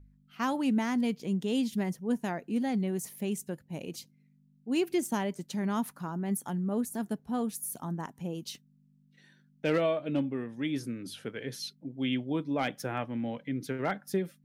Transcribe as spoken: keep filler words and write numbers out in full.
how we manage engagement with our Yle News Facebook page. We've decided to turn off comments on most of the posts on that page. There are a number of reasons for this. We would like to have a more interactive